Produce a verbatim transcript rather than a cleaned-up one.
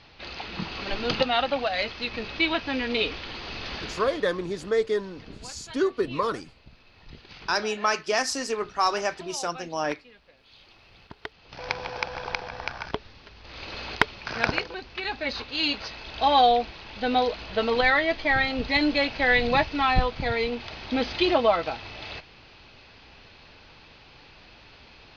I'm going to move them out of the way so you can see what's underneath. The trade, I mean, he's making stupid money. I mean, my guess is it would probably have to be something like... Now, these mosquito fish eat all the, mal the malaria-carrying, dengue-carrying, West Nile-carrying mosquito larvae.